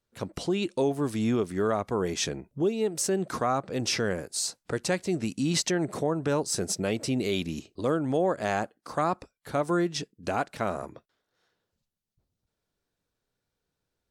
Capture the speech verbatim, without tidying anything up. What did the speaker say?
Complete overview of your operation. Williamson Crop Insurance, protecting the Eastern Corn Belt since nineteen eighty. Learn more at crop coverage dot com.